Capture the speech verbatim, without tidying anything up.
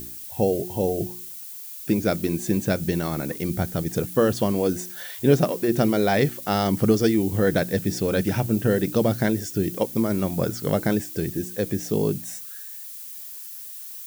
how how things have been since I've been on and the impact of it. So the first one was, you know, it's an update on my life. Um, for those of you who heard that episode, if you haven't heard it, go back and listen to it. Up the man numbers, go back and listen to it. It's episodes